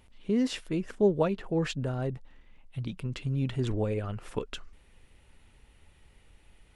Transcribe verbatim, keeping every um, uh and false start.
his faithful white horse died, and he continued his way on foot.